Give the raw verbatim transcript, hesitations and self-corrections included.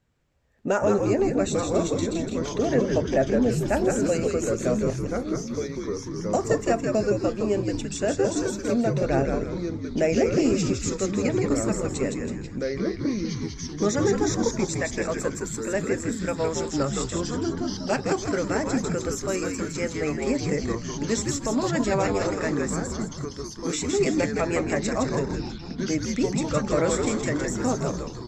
Ma on wiele właściwości, którym poprawimy stan swojego zdrowia. Ocet jabłkowy powinien być przede wszystkim naturalny. Najlepiej, jeśli przygotujemy go samodzielnie. Możemy też kupić taki ocet w sklepie ze zdrową żywnością. Warto wprowadzić go do swojej codziennej diety, gdyż wspomoże działanie organizmu. Musimy jednak pamiętać o tym, by pić go po rozcieńczeniu z wodą.